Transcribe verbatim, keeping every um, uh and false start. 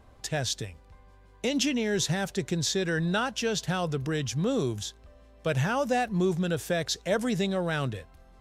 Testing. Engineers have to consider not just how the bridge moves, but how that movement affects everything around it.